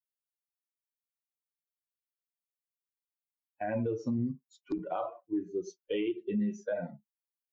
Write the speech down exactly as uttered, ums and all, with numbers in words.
Henderson stood up with the spade in his hand.